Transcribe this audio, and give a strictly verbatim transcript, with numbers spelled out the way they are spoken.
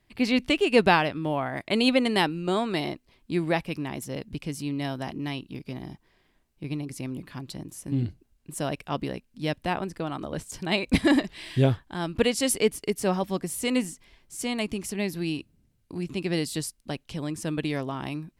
Because you're thinking about it more. And even in that moment, you recognize it because you know that night you're going to you're gonna examine your conscience. And mm. so like I'll be like, yep, that one's going on the list tonight. yeah. Um, but it's just, it's it's so helpful because sin is, sin, I think sometimes we, we think of it as just like killing somebody or lying.